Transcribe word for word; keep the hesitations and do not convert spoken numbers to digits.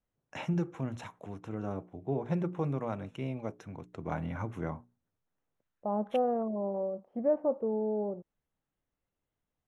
핸드폰을 자꾸 들여다보고 핸드폰으로 하는 게임 같은 것도 많이 하고요. 맞아요. 집에서도